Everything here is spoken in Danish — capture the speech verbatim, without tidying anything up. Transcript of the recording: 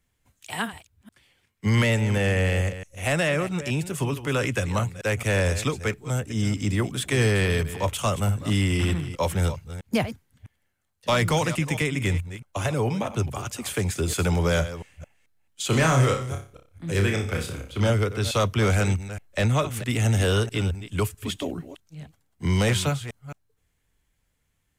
Ja. Men øh, han er jo den eneste fodboldspiller i Danmark, der kan slå Bentner i idiotiske optrædener i offentligheden. Ja. Og i går, der gik det galt igen. Og han er åbenbart blevet varetægtsfængslet, så det må være... Som jeg har hørt, og jeg ved ikke, om det passer, som jeg har hørt det, så blev han anholdt, fordi han havde en luftpistol med sig.